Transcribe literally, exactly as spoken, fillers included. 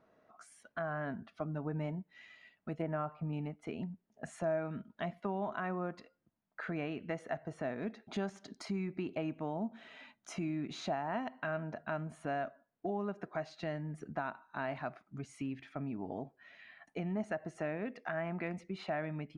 and from the women within our community. So I thought I would create this episode just to be able to share and answer all of the questions that I have received from you all. In this episode, I am going to be sharing with